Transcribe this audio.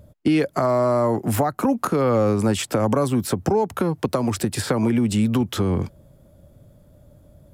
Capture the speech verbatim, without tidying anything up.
И а, вокруг, а, значит, образуется пробка, потому что эти самые люди идут